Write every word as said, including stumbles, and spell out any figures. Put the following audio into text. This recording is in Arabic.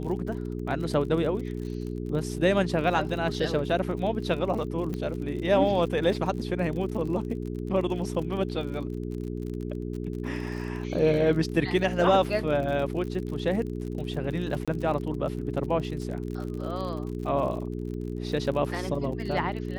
مبروك ده مع انه سوداوي قوي بس دايما شغال عندنا على الشاشه مش عارف ماما بتشغله على طول مش عارف ليه يا ماما ما تقلقش محدش فينا هيموت والله برضه مصممه تشغله مشتركين احنا بقى في في واتشت وشاهد ومشغلين الافلام دي على طول بقى في البيت أربعة وعشرين ساعه الله اه الشاشه بقى في الصاله وبتاع. اللي عارف اللي